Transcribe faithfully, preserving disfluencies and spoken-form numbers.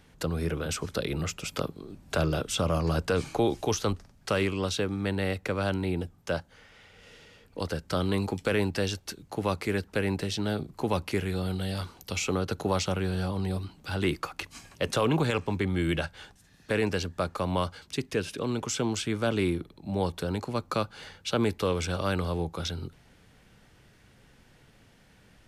hirveän suurta innostusta tällä saralla. Että kustantajilla se menee ehkä vähän niin, että otetaan niin kuin perinteiset kuvakirjat perinteisinä kuvakirjoina ja tuossa noita kuvasarjoja on jo vähän liikaakin. Että se on niin kuin helpompi myydä perinteisempää kamaa. Sitten tietysti on niin kuin semmoisia välimuotoja, niin kuin vaikka Sami Toivosen ja Aino Havukaisen